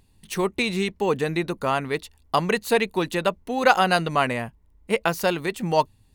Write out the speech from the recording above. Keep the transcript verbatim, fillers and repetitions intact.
ਛੋਟੀ ਜਿਹੀ ਭੋਜਨ ਦੀ ਦੁਕਾਨ ਵਿੱਚ ਅੰਮ੍ਰਿਤਸਰੀ ਕੁਲਚੇ ਦਾ ਪੂਰਾ ਆਨੰਦ ਮਾਣਿਆ। ਇਹ ਅਸਲ ਵਿੱਚ ਮੌ